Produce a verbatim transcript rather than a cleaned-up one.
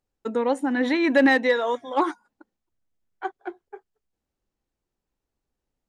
درسنا جيدا هذه العطلة.